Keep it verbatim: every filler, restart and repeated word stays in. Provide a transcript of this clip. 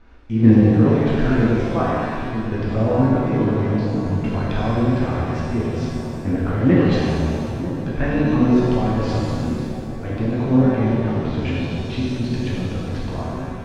Even in the earliest period of its life, the development of the organism into vitality and size is, in a carnivorous form, dependent on the supply of substance, identical in organic composition, to the chief constituent of its blood.